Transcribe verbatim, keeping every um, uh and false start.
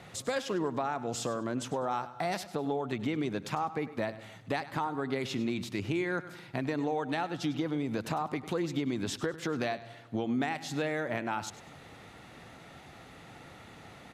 especially revival sermons, where I ask the Lord to give me the topic that that congregation needs to hear. And then, Lord, now that you've given me the topic, please give me the scripture that will match there. And I